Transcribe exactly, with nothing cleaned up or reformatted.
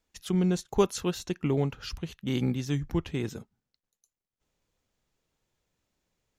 sich zumindest kurzfristig lohnt, spricht gegen diese Hypothese.